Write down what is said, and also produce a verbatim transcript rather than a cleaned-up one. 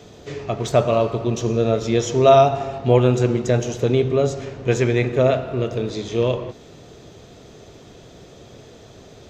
Apostar per l'autoconsum d'energia solar, moure'ns en mitjans sostenibles, però és evident que la transició